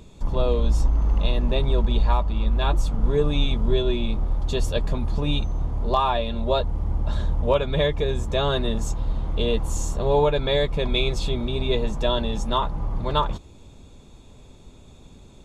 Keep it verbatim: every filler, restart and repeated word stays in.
close, and then you'll be happy. And that's really, really just a complete lie. And what what America has done is, it's well, what America mainstream media has done is not, we're not